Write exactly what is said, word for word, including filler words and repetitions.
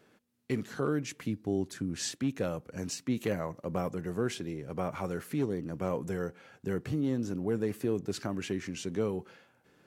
encourage people to speak up and speak out about their diversity, about how they're feeling, about their their opinions and where they feel that this conversation should go.